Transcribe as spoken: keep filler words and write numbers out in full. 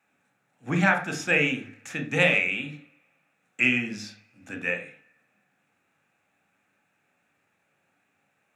we have to say today is the day.